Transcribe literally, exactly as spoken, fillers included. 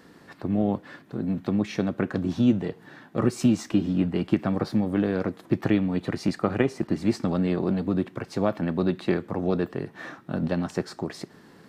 Тому, тому що, наприклад, гіди, російські гіди, які там розмовляють, підтримують російську агресію, то, звісно, вони не будуть працювати, не будуть проводити для нас екскурсії.